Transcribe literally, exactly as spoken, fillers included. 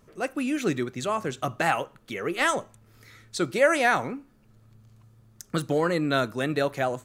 like we usually do with these authors, about Gary Allen. So Gary Allen was born in uh, Glendale, California.